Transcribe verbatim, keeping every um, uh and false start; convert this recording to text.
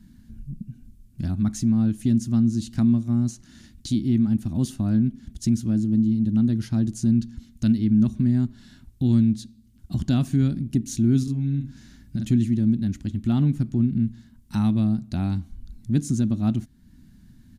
ja, maximal vierundzwanzig Kameras, die eben einfach ausfallen, beziehungsweise wenn die hintereinander geschaltet sind, dann eben noch mehr. Und auch dafür gibt es Lösungen, natürlich wieder mit einer entsprechenden Planung verbunden, aber da wird es eine separate